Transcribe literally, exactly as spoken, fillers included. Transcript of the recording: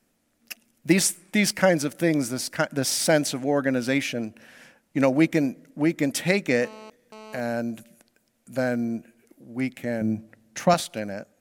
These these kinds of things, this this sense of organization, you know, we can we can take it and then we can trust in it